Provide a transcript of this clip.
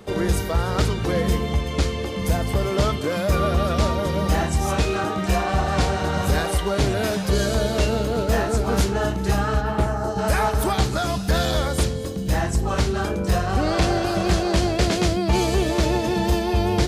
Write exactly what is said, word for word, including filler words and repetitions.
always finds a way. That's what love does. That's what love does. That's what love does. That's what love does. That's what love does. That's what love does.